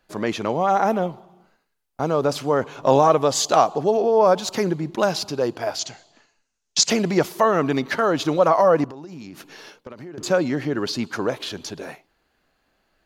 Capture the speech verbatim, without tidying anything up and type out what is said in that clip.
Information. Oh, I know. I know that's where a lot of us stop. Whoa, whoa, whoa, I just came to be blessed today, Pastor. Just came to be affirmed and encouraged in what I already believe. But I'm here to tell you, you're here to receive correction today.